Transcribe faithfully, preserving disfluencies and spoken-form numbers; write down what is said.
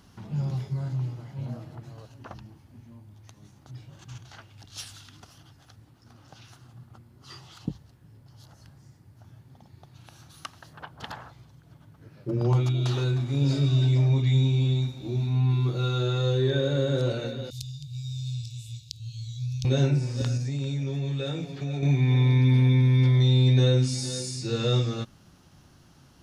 هو الذي يريكم آياته ينزل لكم من السماء